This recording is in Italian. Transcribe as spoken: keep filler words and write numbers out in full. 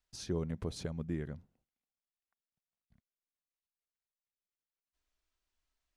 passioni, possiamo dire.